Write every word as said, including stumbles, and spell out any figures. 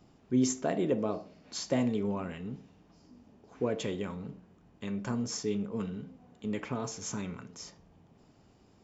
We studied about Stanley Warren, Hua Chai Yong, and Tan Sin Aun in the class assignment.